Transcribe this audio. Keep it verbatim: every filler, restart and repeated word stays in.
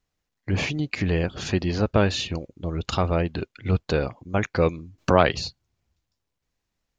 Le funiculaire fait des apparitions dans le travail de l'auteur Malcolm Price.